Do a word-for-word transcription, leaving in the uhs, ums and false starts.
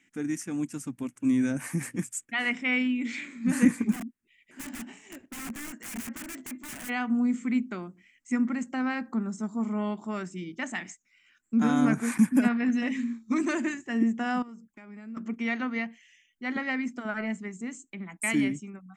Perdiste muchas oportunidades. La dejé ir. La dejé ir. Entonces, el el tipo era muy frito. Siempre estaba con los ojos rojos y ya sabes. Entonces, ah. me acuerdo una vez, una vez así estábamos caminando, porque ya lo había, ya lo había visto varias veces en la calle, sí. así nomás.